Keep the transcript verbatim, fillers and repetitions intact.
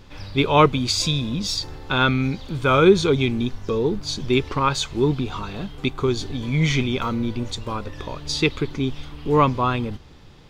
The R B Cs, um, those are unique builds. Their price will be higher because usually I'm needing to buy the parts separately, or I'm buying a